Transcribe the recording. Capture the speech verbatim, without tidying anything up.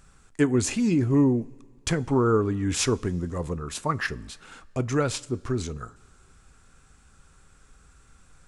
It was he who, temporarily usurping the governor's functions, addressed the prisoner.